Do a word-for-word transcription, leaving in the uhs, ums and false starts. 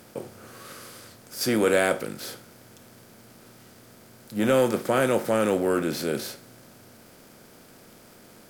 See what happens. You know, the final, final word is this.